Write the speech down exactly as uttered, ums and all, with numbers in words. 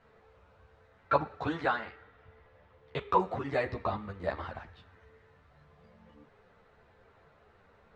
कब खुल जाए, एक कौ खुल जाए तो काम बन जाए महाराज।